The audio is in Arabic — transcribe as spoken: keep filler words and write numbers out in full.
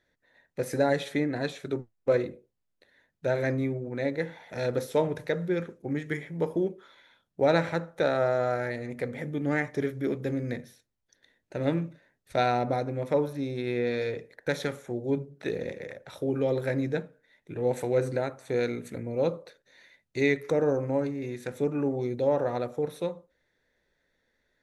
بس ده عايش فين؟ عايش في دبي. ده غني وناجح، آه، بس هو متكبر ومش بيحب اخوه، ولا حتى يعني كان بيحب ان هو يعترف بيه قدام الناس. تمام. فبعد ما فوزي آه، اكتشف وجود آه، اخوه اللي هو الغني ده، اللي هو فواز لعب في ال- في الامارات، ايه قرر ان هو يسافر له ويدور على فرصة